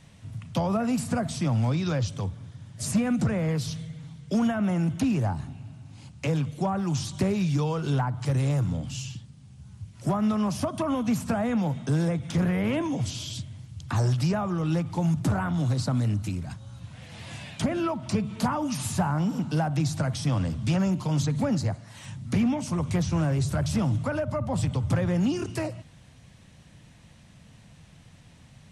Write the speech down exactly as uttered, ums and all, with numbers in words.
Toda distracción, oído esto, siempre es una mentira, el cual usted y yo la creemos. Cuando nosotros nos distraemos, le creemos al diablo, le compramos esa mentira. ¿Qué es lo que causan las distracciones? Vienen consecuencias. Vimos lo que es una distracción. ¿Cuál es el propósito? Prevenirte